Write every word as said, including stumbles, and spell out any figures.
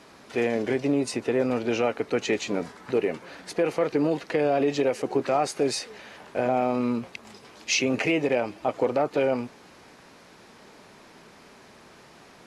de grădiniții, terenuri de joacă, tot ceea ce ne dorim. Sper foarte mult că alegerea făcută astăzi um, și încrederea acordată